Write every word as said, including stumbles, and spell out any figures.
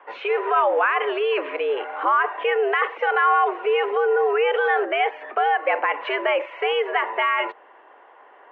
Ativo ao ar livre. Rock nacional ao vivo no Irlandês Pub a partir das seis da tarde.